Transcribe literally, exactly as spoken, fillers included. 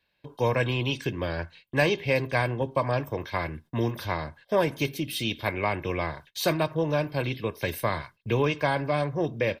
กรณีนี้ขึ้นมาในแผนการงบประมาณของท่านมูลค่าหนึ่งร้อยเจ็ดสิบสี่พันล้านดอลลาร์สำหรับโรงงานผลิตรถไฟฟ้าโดยการวางรูปแบบ